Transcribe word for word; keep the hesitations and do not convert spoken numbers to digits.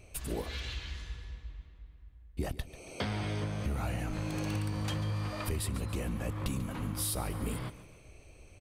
Four. Yet, here I am, facing again that demon inside me.